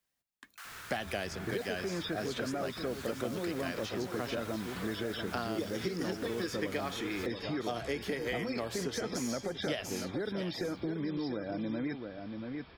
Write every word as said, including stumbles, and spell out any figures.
bad guys and good guys as just like the good-looking guy that she's crushing. Uh, his name is Higashi, uh, aka Narcissus. Yes.